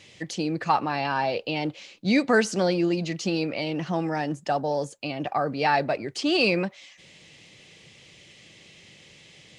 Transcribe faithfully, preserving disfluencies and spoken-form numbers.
your team caught my eye. And you personally, you lead your team in home runs, doubles, and R B I, but your team